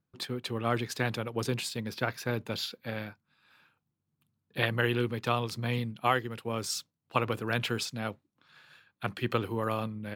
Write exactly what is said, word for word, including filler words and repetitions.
to to a large extent. And it was interesting, as Jack said, that uh, uh, Mary Lou McDonald's main argument was, what about the renters now and people who are on uh,